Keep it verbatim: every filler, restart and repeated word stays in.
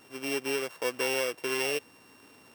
It'll be a beautiful day out today.